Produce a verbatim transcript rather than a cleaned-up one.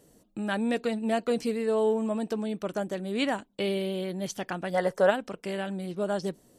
a mí me, me ha coincidido un momento muy importante en mi vida, eh, en esta campaña electoral, porque eran mis bodas de